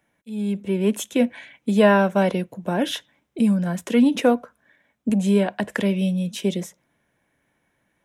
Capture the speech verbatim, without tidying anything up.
И приветики, я Варя Кубаш, и у нас тройничок, где откровение через